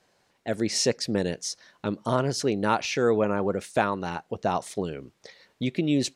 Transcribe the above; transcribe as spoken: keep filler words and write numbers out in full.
every six minutes. I'm honestly not sure when I would have found that without Flume. You can use